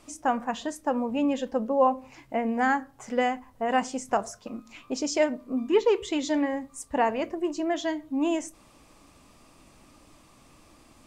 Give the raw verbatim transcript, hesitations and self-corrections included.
Faszystom mówienie, że to było na tle rasistowskim. Jeśli się bliżej przyjrzymy sprawie, to widzimy, że nie jest